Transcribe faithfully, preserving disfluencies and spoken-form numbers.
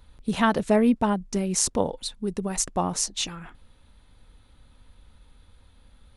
He had a very bad day's sport with the West Barsetshire.